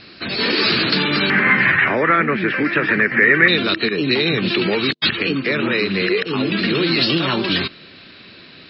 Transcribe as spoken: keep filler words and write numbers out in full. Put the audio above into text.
Ahora nos escuchas en F M, en la T D T, en tu móvil, en R N Audio y en Audio.